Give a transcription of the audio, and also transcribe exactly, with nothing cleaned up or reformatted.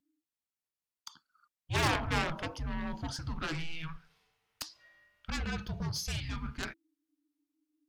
Io no, infatti no, forse dovrei prendere il tuo consiglio, perché